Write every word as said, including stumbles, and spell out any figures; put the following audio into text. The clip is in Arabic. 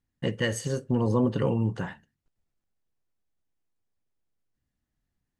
تأسست منظمة الأمم المتحدة.